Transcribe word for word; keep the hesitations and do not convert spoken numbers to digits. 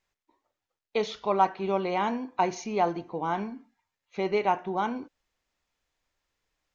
Eskola kirolean, aisialdikoan, federatuan...